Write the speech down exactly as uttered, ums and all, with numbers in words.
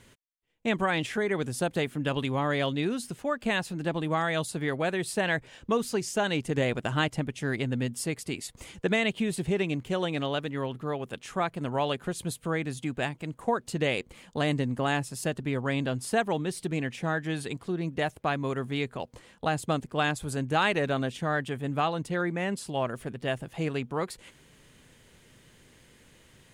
And Brian Schrader with this update from W R A L News. The forecast from the W R A L Severe Weather Center, mostly sunny today with a high temperature in the mid-sixties. The man accused of hitting and killing an eleven-year-old girl with a truck in the Raleigh Christmas parade is due back in court today. Landon Glass is set to be arraigned on several misdemeanor charges, including death by motor vehicle. Last month, Glass was indicted on a charge of involuntary manslaughter for the death of Haley Brooks.